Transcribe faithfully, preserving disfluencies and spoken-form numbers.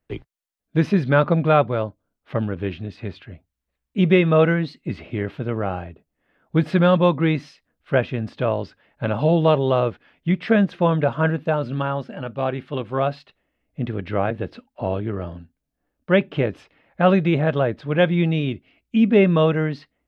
This is Malcolm Gladwell from Revisionist History. eBay Motors is here for the ride. With some elbow grease, fresh installs, and a whole lot of love, you transformed one hundred thousand miles and a body full of rust into a drive that's all your own. Brake kits, L E D headlights, whatever you need, eBay Motors